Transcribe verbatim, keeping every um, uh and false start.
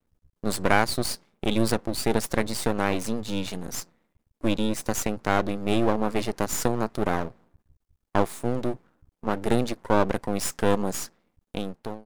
Nos braços, ele usa pulseiras tradicionais indígenas. Quiri está sentado em meio a uma vegetação natural. Ao fundo, uma grande cobra com escamas em tom